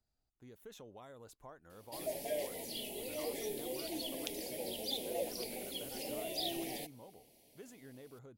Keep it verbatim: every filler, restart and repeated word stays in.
the official wireless partner of Audacy Sports. With an awesome network of like there's never been a better time than T-Mobile. Visit your neighborhood